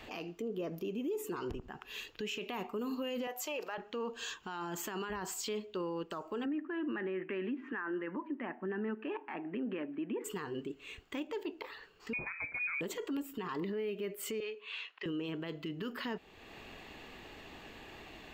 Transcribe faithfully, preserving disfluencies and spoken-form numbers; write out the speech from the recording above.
একদিন গ্যাপ দিয়ে দিয়ে স্নান দিতাম। তো সেটা এখনও হয়ে যাচ্ছে। এবার তো সামার আসছে, তো তখন আমি ওকে মানে ডেলি স্নান দেবো, কিন্তু এখন আমি ওকে একদিন গ্যাপ দিয়ে দিয়ে স্নান দিই, তাই তো বেটা? আচ্ছা, তোমার স্নান হয়ে গেছে, তুমি এবার দুধু খাবে।